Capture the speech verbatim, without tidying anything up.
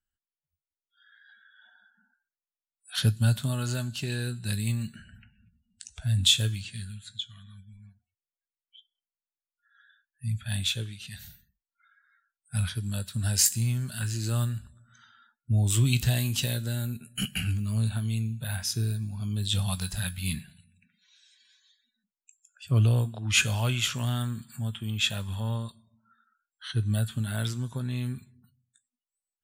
خدمتتون عرضم که در این پنج شبی که این پنج شبی که در خدمتتون هستیم عزیزان موضوعی تعیین کردن به نام همین بحث مهم جهاد تبیین که حالا گوشه هایش رو هم ما تو این شبها خدمتتون عرض میکنیم